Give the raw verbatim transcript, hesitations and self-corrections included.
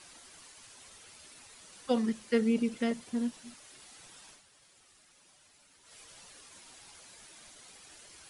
Come ti devi riflettere?